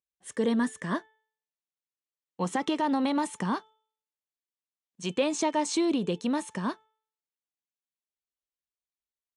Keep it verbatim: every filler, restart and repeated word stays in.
作れますか？お酒が飲めますか？自転車が修理できますか？